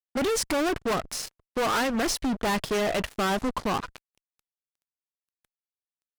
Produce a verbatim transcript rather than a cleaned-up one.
Let us go at once, for I must be back here at five o'clock."